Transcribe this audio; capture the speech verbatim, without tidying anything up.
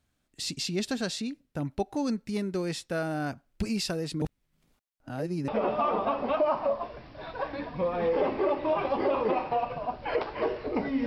si, si esto es así, tampoco entiendo esta prisa desmedida.